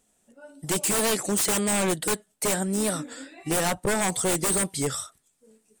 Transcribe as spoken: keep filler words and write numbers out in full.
Des querelles concernant le doit ternir les rapports entre les deux empires.